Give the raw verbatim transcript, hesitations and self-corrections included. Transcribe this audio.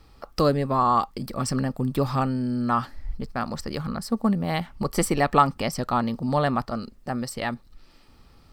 toimiva on semmoinen kuin Johanna, nyt mä en muista Johannan sukunimeä, mutta Cecilia Blankens, joka on niin kuin molemmat on tämmöisiä